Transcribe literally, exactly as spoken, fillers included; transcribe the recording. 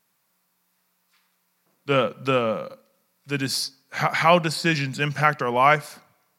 the the the how decisions impact our life